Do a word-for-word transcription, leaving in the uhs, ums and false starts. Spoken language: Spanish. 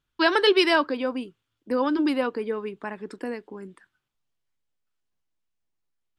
Voy a mandar el video que yo vi. Te voy a mandar un video que yo vi para que tú te des cuenta.